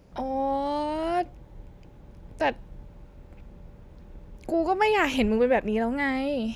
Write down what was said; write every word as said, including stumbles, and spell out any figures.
อ๋อแต่กูก็ไม่อยากเห็นมึงเป็นแบบนี้แล้วไง